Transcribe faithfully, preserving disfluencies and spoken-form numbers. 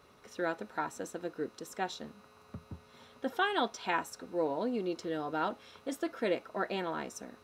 throughout the process of a group discussion. The final task role you need to know about is the critic or analyzer.